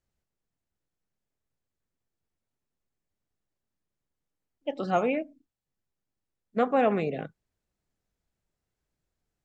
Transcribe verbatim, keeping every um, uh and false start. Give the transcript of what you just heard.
Ya tú sabías. No, pero mira.